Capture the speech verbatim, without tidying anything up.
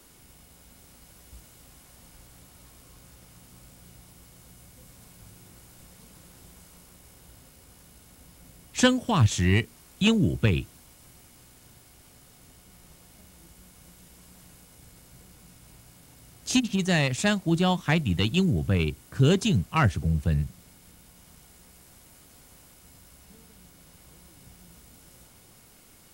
生化时鹦鹉背。栖息在珊瑚礁海底的鹦鹉背壳径二十公分。